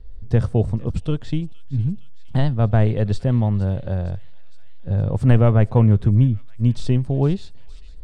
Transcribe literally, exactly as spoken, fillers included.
ten gevolge van obstructie. Mm-hmm. Hè, waarbij uh, de stembanden, uh, uh, of nee, waarbij coniotomie niet zinvol is.